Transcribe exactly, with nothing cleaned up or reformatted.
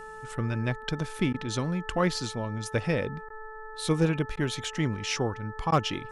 from the neck to the feet is only twice as long as the head, so that it appears extremely short and podgy.